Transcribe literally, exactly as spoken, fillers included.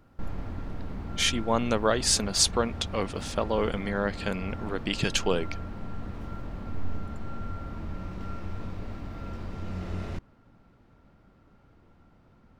She won the race in a sprint over fellow American Rebecca Twigg.